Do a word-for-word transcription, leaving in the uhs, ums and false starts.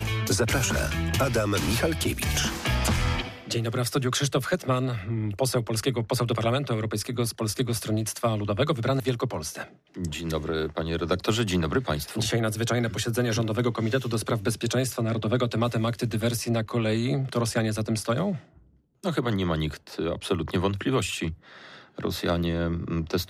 Zaprasza Adam Michalkiewicz. Dzień dobry, w studiu Krzysztof Hetman, poseł polskiego, poseł do Parlamentu Europejskiego z Polskiego Stronnictwa Ludowego, wybrany w Wielkopolsce. Dzień dobry, panie redaktorze, dzień dobry państwu. Dzisiaj nadzwyczajne posiedzenie Rządowego Komitetu do Spraw Bezpieczeństwa Narodowego. Tematem akty dywersji na kolei. To Rosjanie za tym stoją? No chyba nie ma nikt absolutnie wątpliwości. Rosjanie testują